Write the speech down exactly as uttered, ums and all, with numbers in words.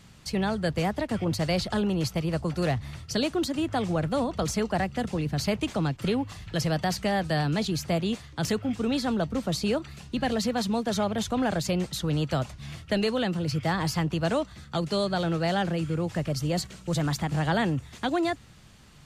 de teatre que concedeix el Ministeri de Cultura. Se li ha concedit el guardó pel seu caràcter polifacètic com a actriu, la seva tasca de magisteri, el seu compromís amb la professió i per les seves moltes obres com la recent Sweeney Todd. També volem felicitar a Santi Baró, autor de la novel·la El rei d'Uruk, que aquests dies us hem estat regalant. Ha guanyat